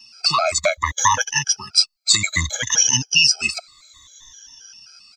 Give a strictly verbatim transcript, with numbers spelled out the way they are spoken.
Supplies backed by product experts, so you can quickly and easily find